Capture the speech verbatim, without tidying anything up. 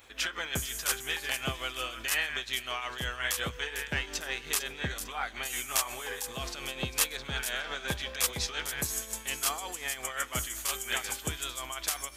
Trippin' if you touch bitch, ain't no little damn, bitch, you know I rearrange your fitted. Ain't tight, hit a nigga block, man, you know I'm with it. Lost so many niggas, man, ever that you think we slippin'. And no, we ain't worried about you fuck niggas. Got some tweezers on my chopper.